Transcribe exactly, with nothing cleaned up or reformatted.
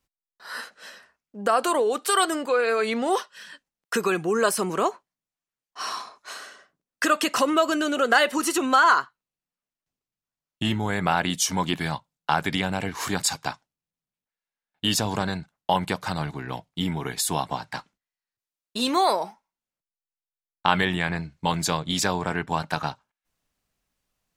나더러 어쩌라는 거예요, 이모? 그걸 몰라서 물어? 그렇게 겁먹은 눈으로 날 보지 좀 마! 이모의 말이 주먹이 되어 아드리아나를 후려쳤다. 이자우라는 엄격한 얼굴로 이모를 쏘아보았다. 이모! 아멜리아는 먼저 이자우라를 보았다가